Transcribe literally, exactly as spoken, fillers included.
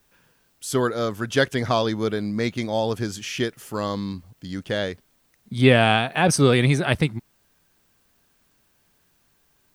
sort of rejecting Hollywood and making all of his shit from the U K. Yeah, absolutely. And he's, I think,